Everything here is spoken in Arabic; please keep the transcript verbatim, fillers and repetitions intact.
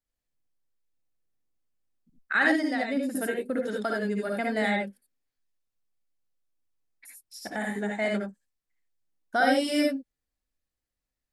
عدد اللاعبين في فريق كرة القدم بيبقى كام لاعب؟ سهلة، حلو. طيب